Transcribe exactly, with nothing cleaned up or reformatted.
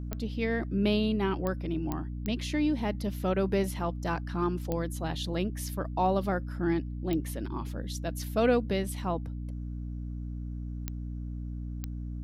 to here may not work anymore. Make sure you head to photobizhelp.com forward slash links for all of our current links and offers. That's photobizhelp.